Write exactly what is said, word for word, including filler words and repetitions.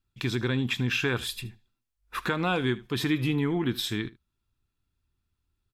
заграничной шерсти. В канаве посередине улицы